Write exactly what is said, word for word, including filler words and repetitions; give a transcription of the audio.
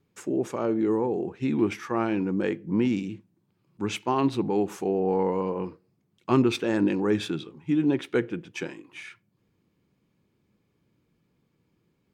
four or five-year-old, he was trying to make me responsible for understanding racism. He didn't expect it to change.